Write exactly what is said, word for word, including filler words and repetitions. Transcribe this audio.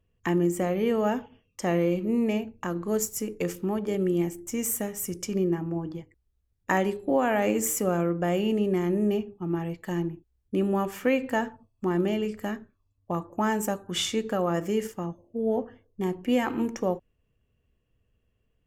Amezaliwa tarehe nne Agosti elfu moja mia tisa sitini na moja. Alikuwa rais wa arobaini na nne wa Marekani. Ni Mwafrika Mwamerika wa kwanza kushika wadhifa huo na pia mtu wa